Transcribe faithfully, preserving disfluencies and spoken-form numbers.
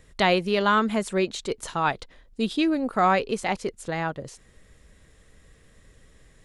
Day the alarm has reached its height. The hue and cry is at its loudest.